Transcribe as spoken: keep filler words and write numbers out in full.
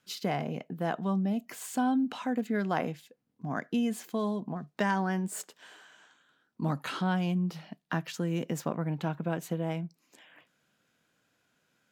each day that will make some part of your life more easeful, more balanced, more kind, actually, is what we're going to talk about today.